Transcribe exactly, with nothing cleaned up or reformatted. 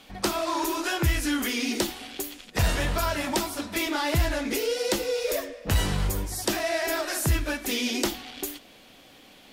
Oh, the misery. Everybody wants to be my enemy. Spare the sympathy.